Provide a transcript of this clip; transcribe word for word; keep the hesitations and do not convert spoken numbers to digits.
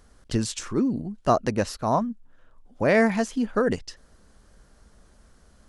"'Tis true," thought the Gascon. "Where has he heard it?"